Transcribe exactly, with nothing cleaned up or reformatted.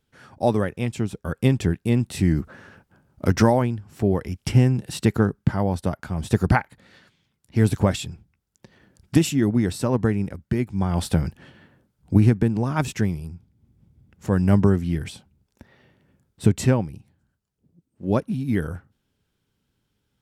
All the right answers are entered into a drawing for a ten sticker Powwows dot com sticker pack. Here's the question. This year, we are celebrating a big milestone. We have been live streaming for a number of years. So tell me, what year